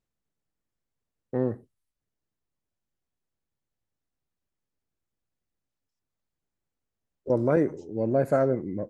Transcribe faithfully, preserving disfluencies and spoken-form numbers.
مم. والله والله فعلا.